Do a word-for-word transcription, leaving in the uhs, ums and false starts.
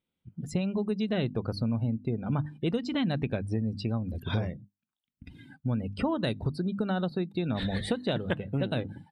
戦国時代とかその辺っていうのは、まあ、江戸時代になってから全然違うんだけど、はい、もうね、兄弟骨肉の争いっていうのはもうしょっちゅうあるわけ。だから、